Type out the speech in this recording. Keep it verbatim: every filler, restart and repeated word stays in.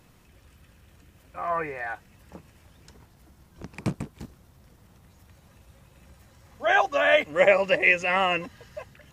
Oh yeah. Rail day! Rail day is on.